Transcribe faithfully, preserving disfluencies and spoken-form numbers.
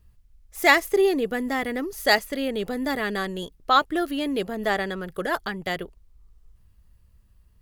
శాస్త్రీయ నిబందారనం శాస్త్రీయ నిబందారానాన్ని పావ్లోవియన్ నిబందారనం అని కూడా అంటారు.